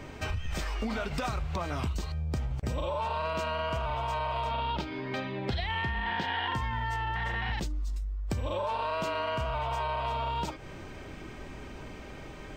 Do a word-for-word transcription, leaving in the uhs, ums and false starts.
un'ardarpana.